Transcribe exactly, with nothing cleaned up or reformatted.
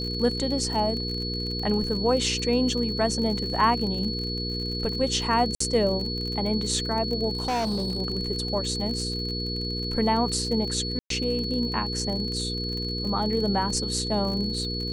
lifted his head, and with a voice strangely resonant of agony, but which had still an indescribable calm mingled with its hoarseness, pronounced in excruciating accents from under the mass of stones